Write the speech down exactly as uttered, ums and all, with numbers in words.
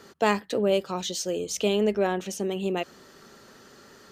backed away cautiously, scanning the ground for something he might